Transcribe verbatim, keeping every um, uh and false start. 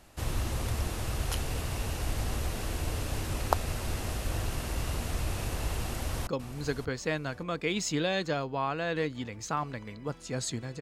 個五十個 percent 啊，咁啊幾時咧就係話咧？你二零三零年屈指一算咧，